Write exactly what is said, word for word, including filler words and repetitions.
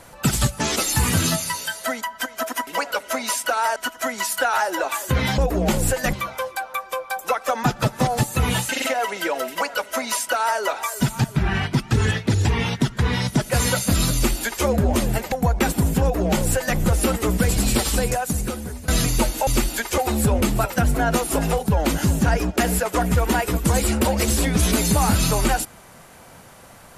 Free, free, with the freestyle, freestyler. Go on, select, rock the microphone, carry on with the freestyler. I got the, to throw on, and oh, I got to flow on. Select us on the radio, play us. Up the throw zone, but that's not us, so hold on. Tight as a rock the mic, right? Oh, excuse me, pardon, that's